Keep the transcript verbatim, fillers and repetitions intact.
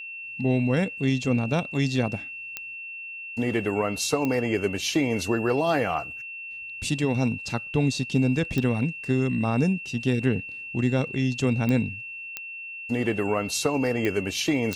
뭐뭐에 의존하다, 의지하다. Needed to run so many of the machines we rely on. 필요한, 작동시키는 데 필요한 그 많은 기계를 우리가 의존하는. Needed to run so many of the machines